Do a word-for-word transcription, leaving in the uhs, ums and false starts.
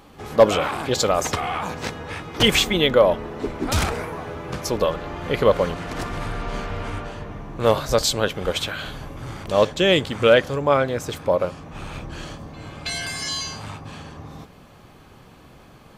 Dobrze, jeszcze raz. I w świnie go! Cudownie. I chyba po nim. No, zatrzymaliśmy gościa. No, dzięki, Black, normalnie jesteś w porę.